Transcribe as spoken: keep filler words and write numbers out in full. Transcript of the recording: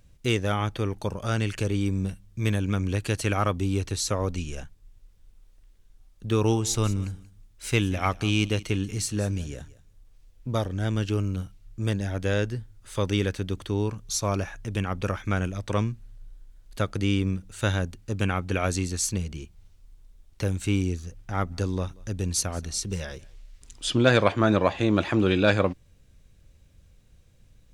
إذاعة القرآن الكريم من المملكة العربية السعودية. دروس في العقيدة الإسلامية. برنامج من إعداد فضيلة الدكتور صالح بن عبد الرحمن الأطرم، تقديم فهد بن عبد العزيز السنيدي، تنفيذ عبد الله بن سعد السبيعي. بسم الله الرحمن الرحيم. الحمد لله رب